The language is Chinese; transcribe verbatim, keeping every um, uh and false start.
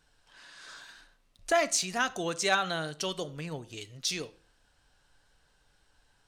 在其他国家呢，周董没有研究。